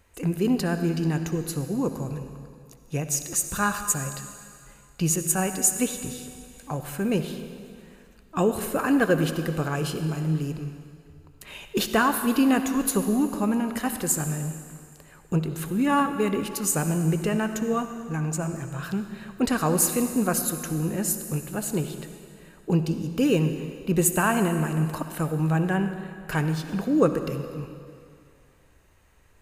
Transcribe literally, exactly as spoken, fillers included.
Im Winter will die Natur zur Ruhe kommen. Jetzt ist Brachzeit. Diese Zeit ist wichtig, auch für mich, auch für andere wichtige Bereiche in meinem Leben. Ich darf wie die Natur zur Ruhe kommen und Kräfte sammeln. Und im Frühjahr werde ich zusammen mit der Natur langsam erwachen und herausfinden, was zu tun ist und was nicht. Und die Ideen, die bis dahin in meinem Kopf herumwandern, kann ich in Ruhe bedenken.